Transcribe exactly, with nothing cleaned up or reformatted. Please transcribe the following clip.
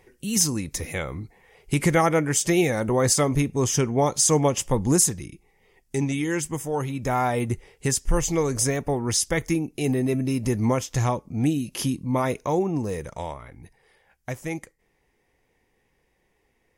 easily to him. He could not understand why some people should want so much publicity. In the years before he died, his personal example respecting anonymity did much to help me keep my own lid on. I think